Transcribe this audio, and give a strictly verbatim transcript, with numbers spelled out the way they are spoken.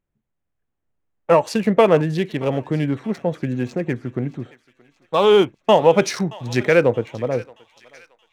Alors, si tu me parles d'un DJ qui est vraiment connu de fou, je pense que DJ Snake est le plus connu de tous. Ah, heu, non, mais en fait, je suis fou, DJ Khaled, en fait, je suis un malade.